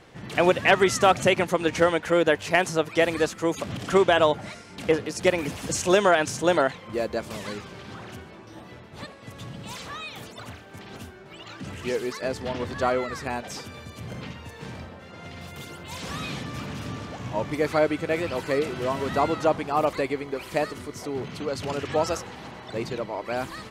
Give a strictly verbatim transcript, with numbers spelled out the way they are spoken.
And with every stock taken from the German crew, their chances of getting this crew crew battle is, is getting slimmer and slimmer. Yeah, definitely. Here is S one with the gyro in his hands. Oh, P K Fire be connected. Okay, Rongo double jumping out of there, giving the Phantom Foots to, to S one in the process. Late hit of our bear.